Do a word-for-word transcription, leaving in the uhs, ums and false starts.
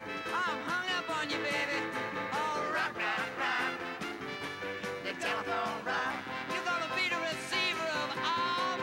I'm hung up on you, baby. Oh, rock, rock, rock. The telephone rock.